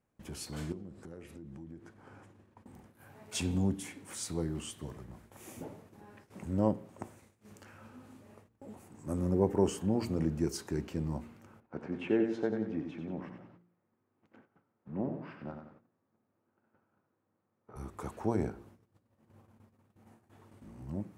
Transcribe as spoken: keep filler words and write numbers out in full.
о своем, и каждый будет тянуть в свою сторону. Но на вопрос, нужно ли детское кино, отвечают сами дети: нужно. Нужно. Какое? Ну,